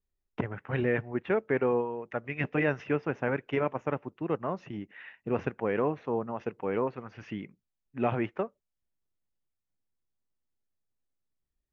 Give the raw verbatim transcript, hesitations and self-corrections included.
que me spoilees mucho, pero también estoy ansioso de saber qué va a pasar a futuro, ¿no? Si él va a ser poderoso o no va a ser poderoso, no sé si lo has visto.